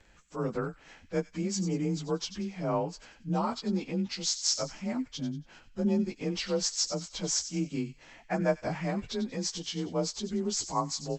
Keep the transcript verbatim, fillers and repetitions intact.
Further, that these meetings were to be held not in the interests of Hampton, but in the interests of Tuskegee, and that the Hampton Institute was to be responsible